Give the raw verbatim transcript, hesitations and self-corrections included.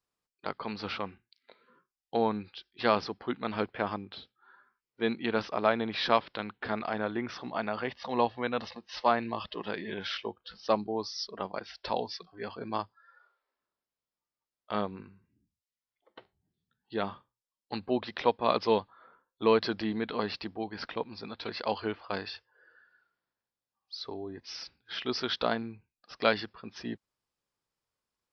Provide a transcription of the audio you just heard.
Da kommen sie schon. Und ja, so pullt man halt per Hand. Wenn ihr das alleine nicht schafft, dann kann einer links rum, einer rechts rumlaufen, wenn er das mit Zweien macht. Oder ihr schluckt Sambos oder weiße Taus oder wie auch immer. Ähm, ja. Und Bogi-Klopper, also Leute, die mit euch die Bogis kloppen, sind natürlich auch hilfreich. So, jetzt Schlüsselstein, das gleiche Prinzip.